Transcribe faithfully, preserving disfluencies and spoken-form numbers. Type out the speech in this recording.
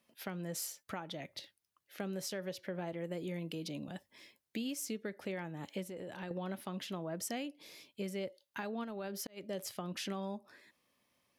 from this project, from the service provider that you're engaging with. Be super clear on that. Is it, I want a functional website? Is it, I want a website that's functional